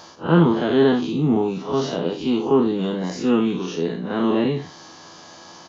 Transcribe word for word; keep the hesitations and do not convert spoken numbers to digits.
من معتقدم که این محیط‌ها شبکه خرد میان نسلی را می‌گشاید، بنابراین